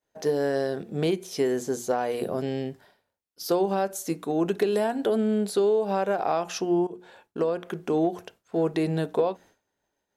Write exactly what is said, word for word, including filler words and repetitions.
de Mädchen sei. Und so hat's die Gode gelernt und so hat er auch schon Leute gedocht, wo denen gar